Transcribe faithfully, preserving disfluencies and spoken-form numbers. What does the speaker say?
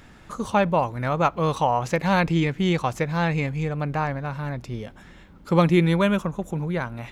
คือคอยบอกนะว่าแบบเออขอเซตห้านาทีนะพี่ขอเซตห้านาทีนะพี่แล้วมันได้ไหมล่ะห้านาทีอ่ะคือบางทีนี้เว้นเป็นคนควบคุมทุกอย่างไง